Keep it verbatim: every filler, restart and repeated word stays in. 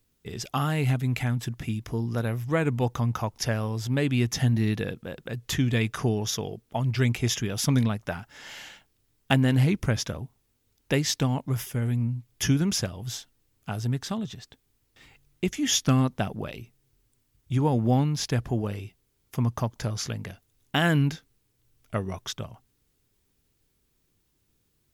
is I have encountered people that have read a book on cocktails, maybe attended a, a two-day course or on drink history or something like that, and then, hey presto, they start referring to themselves as a mixologist. If you start that way, you are one step away from a cocktail slinger and a rock star.